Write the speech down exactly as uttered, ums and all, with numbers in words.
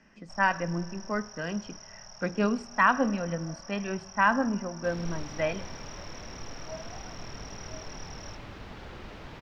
sabe, é muito importante, porque eu estava me olhando no espelho, eu estava me julgando mais velha.